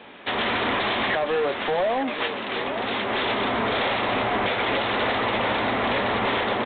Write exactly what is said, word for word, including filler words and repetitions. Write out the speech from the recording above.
Cover with foil.